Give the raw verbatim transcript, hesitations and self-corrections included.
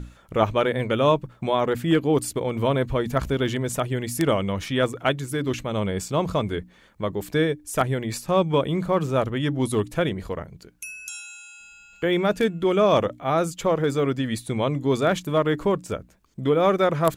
رهبر انقلاب معرفی قدس به عنوان پایتخت رژیم صهیونیستی را ناشی از عجز دشمنان اسلام خوانده و گفته صهیونیست‌ها با این کار ضربه بزرگتری می‌خورند. قیمت دلار از چهار هزار و دویست تومان گذشت و رکورد زد. دلار در هفت